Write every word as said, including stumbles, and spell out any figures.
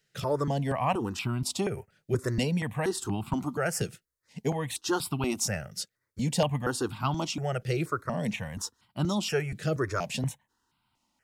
Call them on your auto insurance, too, with the Name Your Price tool from Progressive. It works just the way it sounds. You tell Progressive how much you want to pay for car insurance, and they'll show you coverage options